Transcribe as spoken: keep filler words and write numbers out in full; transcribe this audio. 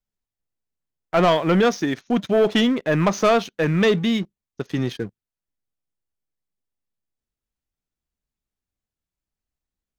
Ah non, le mien c'est footwalking and massage and maybe the finition.